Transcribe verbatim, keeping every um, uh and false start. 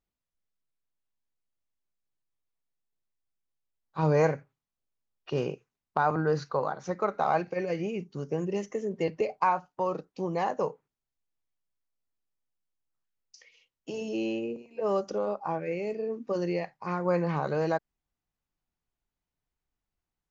A ver, que Pablo Escobar se cortaba el pelo allí y tú tendrías que sentirte afortunado. Y lo otro, a ver, podría, ah, bueno, ajá, lo de la